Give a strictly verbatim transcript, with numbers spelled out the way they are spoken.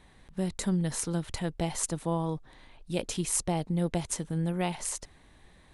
Vertumnus loved her best of all, yet he spared no better than the rest.